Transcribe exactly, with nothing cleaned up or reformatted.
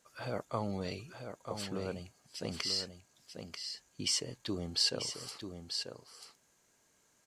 her own way her of own learning way things, of learning things, he said to himself. He said to himself.